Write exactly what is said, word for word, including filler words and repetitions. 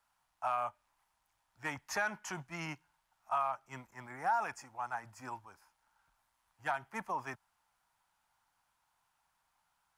uh, they tend to be, uh, in, in reality, when I deal with young people, they